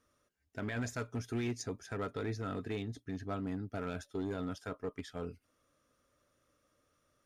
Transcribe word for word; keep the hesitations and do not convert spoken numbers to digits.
També han estat construïts observatoris de neutrins principalment per a l'estudi del nostre propi Sol.